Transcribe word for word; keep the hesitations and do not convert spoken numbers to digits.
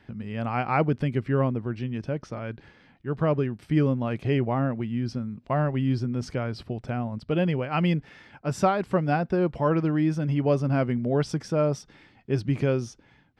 to me. And I, I would think if you're on the Virginia Tech side, you're probably feeling like, hey, why aren't we using why aren't we using this guy's full talents? But anyway, I mean, aside from that, though, part of the reason he wasn't having more success is because